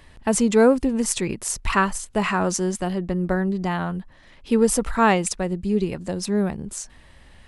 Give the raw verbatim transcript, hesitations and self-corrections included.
As he drove through the streets, past the houses that had been burned down, he was surprised by the beauty of those ruins.